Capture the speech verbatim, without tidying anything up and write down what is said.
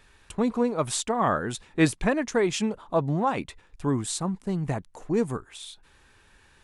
Twinkling of stars is penetration of light through something that quivers.